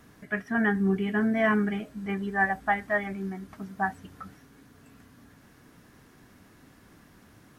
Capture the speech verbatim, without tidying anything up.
Personas murieron de hambre debido a la falta de alimentos básicos.